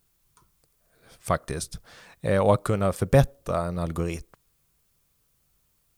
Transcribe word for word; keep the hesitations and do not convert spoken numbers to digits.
Faktiskt. Och att kunna förbättra en algoritm